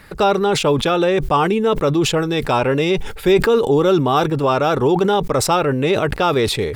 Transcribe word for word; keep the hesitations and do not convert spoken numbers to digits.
પ્રકારના શૌચાલય પાણીના પ્રદૂષણને કારણે ફેકલ ઓરલ માર્ગ દ્વારા રોગના પ્રસારણને અટકાવે છે.